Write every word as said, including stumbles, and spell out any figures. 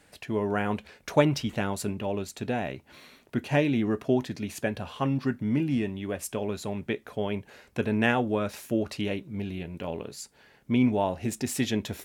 to around twenty thousand dollars today. Bukele reportedly spent one hundred million US dollars on Bitcoin that are now worth forty-eight million dollars. Meanwhile, his decision to